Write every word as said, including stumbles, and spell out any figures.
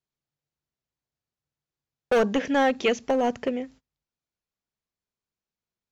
отдых на оке с палатками